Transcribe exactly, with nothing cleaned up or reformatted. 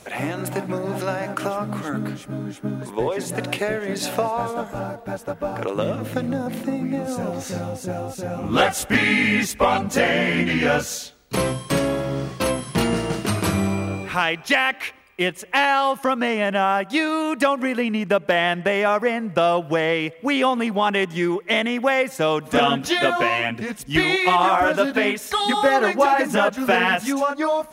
But hands that move like clockwork, voice that carries far, got a love for nothing else. Let's be spontaneous. Hi, Jack. It's Al from A and R. You don't really need the band, they are in the way. We only wanted you anyway, so dump the band. You are the face, you better wise up fast. You on your